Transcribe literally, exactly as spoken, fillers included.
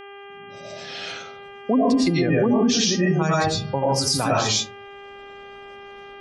und in der Unbeschnittenheit eures Fleisches.